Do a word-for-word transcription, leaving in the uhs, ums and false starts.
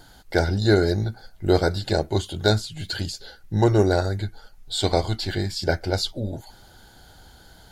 car l'I E N leur a dit qu'un poste d'institutrice monolingue sera retiré si la classe ouvre.